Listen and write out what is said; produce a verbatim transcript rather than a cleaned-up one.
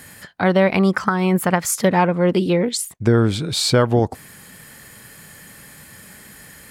Are there any clients that have stood out over the years? There's several